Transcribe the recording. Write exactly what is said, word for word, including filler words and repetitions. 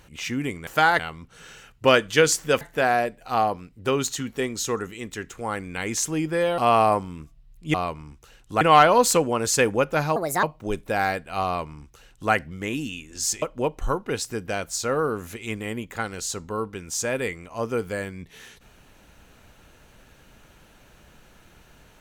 shooting the fact. But just the fact that um, those two things sort of intertwine nicely there. Um, um, like, you know, I also want to say, what the hell was up with that, um, like, maze? What, what purpose did that serve in any kind of suburban setting other than